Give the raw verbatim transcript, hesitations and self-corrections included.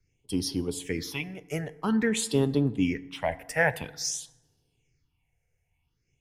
he was facing in understanding the Tractatus.